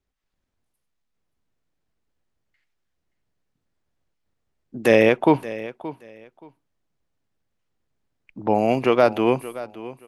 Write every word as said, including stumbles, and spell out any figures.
Deco, bom jogador.